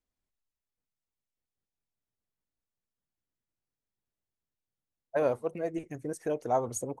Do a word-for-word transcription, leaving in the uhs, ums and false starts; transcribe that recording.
ايوه، فورتنايت دي كان في ناس كتير قوي بتلعبها، بس انا